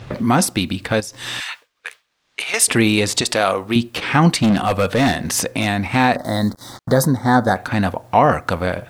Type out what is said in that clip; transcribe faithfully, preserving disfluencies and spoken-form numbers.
It must be, because history is just a recounting of events and ha- and doesn't have that kind of arc of a